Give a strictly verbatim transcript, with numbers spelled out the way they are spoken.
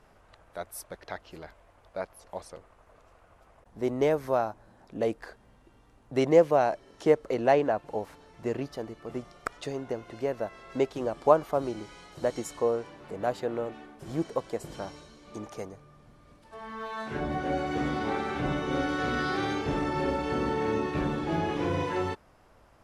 That's spectacular. That's awesome. They never, like, they never kept a lineup of the rich and the poor. They joined them together, making up one family that is called the National Youth Orchestra in Kenya.